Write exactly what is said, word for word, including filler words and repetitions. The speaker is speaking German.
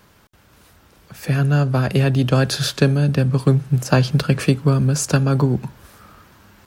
Ferner war er die deutsche Stimme der berühmten Zeichentrickfigur Mister Magoo.